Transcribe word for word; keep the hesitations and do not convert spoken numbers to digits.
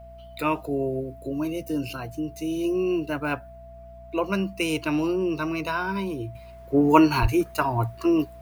ก็กูกูไม่ได้ตื่นสายจริงๆแต่แบบรถมันติดอะมึงทำไงได้กูวนหาที่จอดตั้ง